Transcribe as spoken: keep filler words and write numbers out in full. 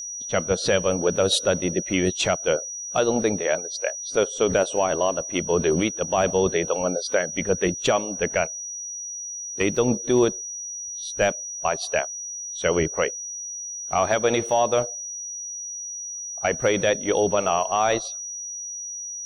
chapter seven without studying the previous chapter, I don't think they understand. So, so that's why a lot of people, they read the Bible, they don't understand because they jump the gun. They don't do it step by step. Shall we pray? Our Heavenly Father, I pray that you open our eyes